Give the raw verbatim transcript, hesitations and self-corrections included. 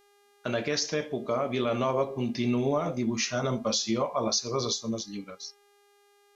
En aquesta època Vilanova continua dibuixant amb passió a les seves estones lliures.